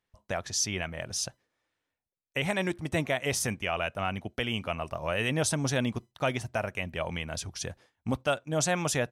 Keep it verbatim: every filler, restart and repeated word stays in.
tuottajaksi siinä mielessä. Eihän ne nyt mitenkään essentiaaleja tämän niin kuin pelin kannalta ole. Ei ne ole semmoisia niin kuin kaikista tärkeimpiä ominaisuuksia, mutta ne on semmoisia, että